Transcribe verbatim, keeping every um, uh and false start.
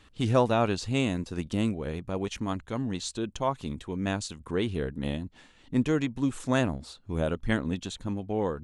He held out his hand to the gangway by which Montgomery stood talking to a massive gray-haired man in dirty blue flannels who had apparently just come aboard.